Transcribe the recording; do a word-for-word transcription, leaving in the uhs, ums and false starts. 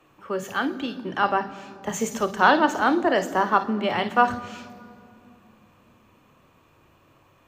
Kurs anbieten, aber das ist total was anderes. Da haben wir einfach